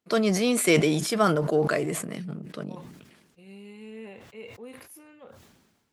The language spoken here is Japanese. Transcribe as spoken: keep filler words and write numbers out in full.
とに人生で一番の後悔ですね、ほんとに。あ、へえ、え、おいくつの